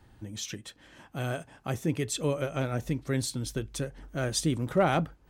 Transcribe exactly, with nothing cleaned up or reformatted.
Street. Uh, I think it's, or, uh, and I think, for instance, that uh, uh, Stephen Crabb